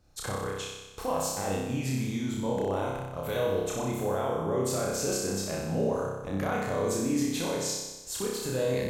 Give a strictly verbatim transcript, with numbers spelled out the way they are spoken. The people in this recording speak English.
coverage. Plus, add an easy-to-use mobile app, available twenty-four hour roadside assistance, and more, and Geico is an easy choice. Switch today and